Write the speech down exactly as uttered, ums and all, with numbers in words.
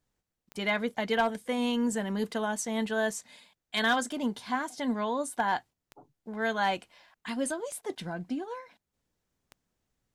did every I did all the things, and I moved to Los Angeles, and I was getting cast in roles that were like, I was always the drug dealer.